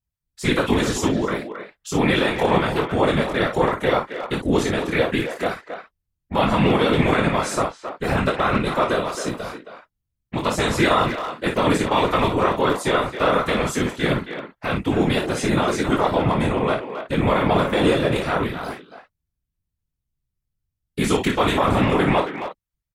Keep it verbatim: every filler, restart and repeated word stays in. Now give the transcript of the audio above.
Siitä tulisi suuri, suunnilleen kolme ja puoli metriä korkea ja kuusi metriä pitkä. Vanha muuri oli murenemassa ja häntä pänni katsella sitä. Mutta sen sijaan, että olisi palkannut urakoitsijan tai rakennusyhtiön, hän tuumi, että siinä olisi hyvä homma minulle ja nuoremmalle veljelleni Harrylle. Isukki pani vanhan muurin